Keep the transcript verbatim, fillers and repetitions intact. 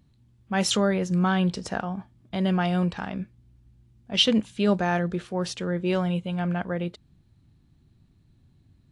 My story is mine to tell, and in my own time. I shouldn't feel bad or be forced to reveal anything I'm not ready to.